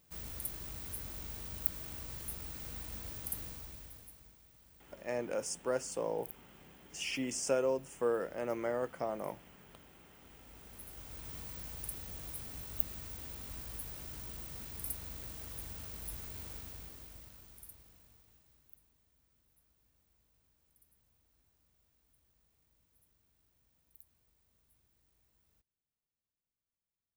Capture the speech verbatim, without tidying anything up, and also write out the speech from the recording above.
And espresso. She settled for an Americano.